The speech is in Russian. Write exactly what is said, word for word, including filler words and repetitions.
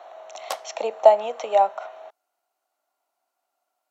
скриптонит як